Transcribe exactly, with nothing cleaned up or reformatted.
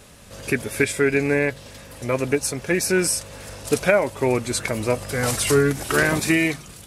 Keep the fish food in there and other bits and pieces. The power cord just comes up down through the ground here,